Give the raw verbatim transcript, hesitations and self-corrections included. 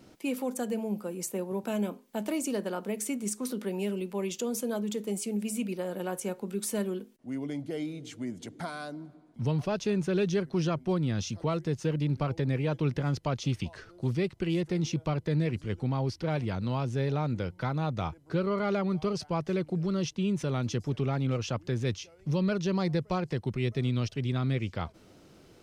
fie forța de muncă este europeană. La trei zile de la Brexit, discursul premierului Boris Johnson aduce tensiuni vizibile în relația cu Bruxelles-ul. We will engage with Japan. Vom face înțelegeri cu Japonia și cu alte țări din parteneriatul transpacific, cu vechi prieteni și parteneri precum Australia, Noua Zeelandă, Canada, cărora le-am întors spatele cu bună știință la începutul anilor șaptezeci. Vom merge mai departe cu prietenii noștri din America.